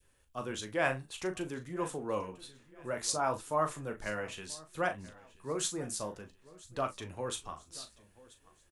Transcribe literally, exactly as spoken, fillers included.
Others again, stripped of their beautiful robes, were exiled far from their parishes, threatened, grossly insulted, ducked in horse ponds.